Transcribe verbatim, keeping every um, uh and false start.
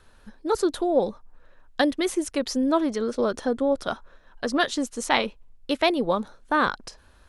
Not at all. And Missus Gibson nodded a little at her daughter, as much as to say, if anyone, that.